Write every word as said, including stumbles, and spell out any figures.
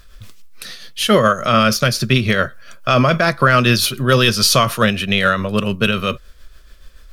Sure. Uh, it's nice to be here. Uh, my background is really as a software engineer. I'm a little bit of a